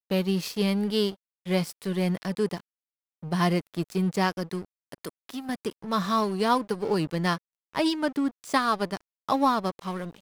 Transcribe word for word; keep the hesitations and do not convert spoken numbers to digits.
ꯄꯦꯔꯤꯁꯤꯌꯟꯒꯤ restaurant ꯑꯗꯨꯗ ꯚꯥꯔꯠꯀꯤ ꯆꯤꯟꯖꯥꯛ ꯑꯗꯨ ꯑꯗꯨꯛꯀꯤ ꯃꯇꯤꯛ ꯃꯍꯥꯎ ꯌꯥꯎꯗꯕ ꯑꯣꯏꯕꯅ ꯑꯩ ꯃꯗꯨ ꯆꯥꯕꯗ ꯑꯋꯥꯕ ꯐꯥꯎꯔꯝꯃꯤ ꯫